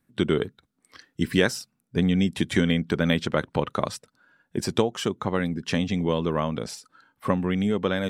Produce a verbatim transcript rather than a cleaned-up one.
to do it? If yes, then you need to tune in to the NaturePact podcast. It's a talk show covering the changing world around us, from renewable energy